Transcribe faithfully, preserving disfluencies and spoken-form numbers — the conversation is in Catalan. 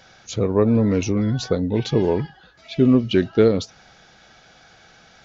observant només un instant qualsevol si un objecte està